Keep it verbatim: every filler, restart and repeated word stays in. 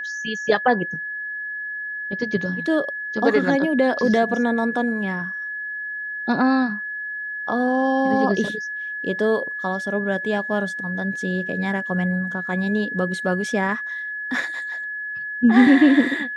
si siapa gitu. Itu judulnya. Itu Coba oh deh kakaknya nonton. udah Itu udah seru. pernah nonton ya? Heeh. Itu Oh, juga ih, seru sih. itu kalau seru berarti aku harus tonton sih. Kayaknya rekomen kakaknya nih bagus-bagus ya.